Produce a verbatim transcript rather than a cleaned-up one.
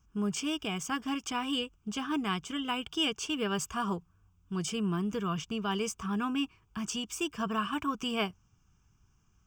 मुझे एक ऐसा घर चाहिए जहाँ नेचुरल लाइट की अच्छी व्यवस्था हो। मुझे मंद रोशनी वाले स्थानों में अजीब सी घबराहट होती है।